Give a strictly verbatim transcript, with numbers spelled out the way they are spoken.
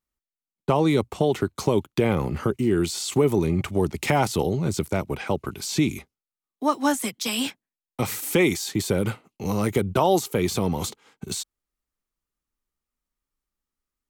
Dahlia pulled her cloak down, her ears swiveling toward the castle as if that would help her to see. What was it, Jay? A face, he said, like a doll's face almost.